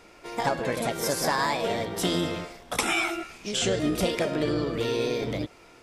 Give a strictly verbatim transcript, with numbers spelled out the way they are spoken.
help protect society. You shouldn't take a blue ribbon